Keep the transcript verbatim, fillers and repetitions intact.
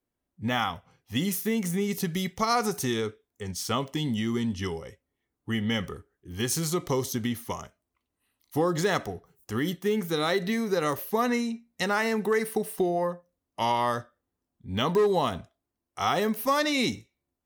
Now, these things need to be positive and something you enjoy. Remember, this is supposed to be fun. For example, three things that I do that are funny and I am grateful for are: number one, I am funny.